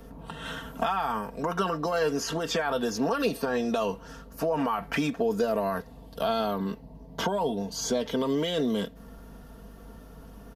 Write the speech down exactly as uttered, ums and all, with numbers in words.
Ah, we're going to go ahead and switch out of this money thing, though, for my people that are um, pro Second Amendment.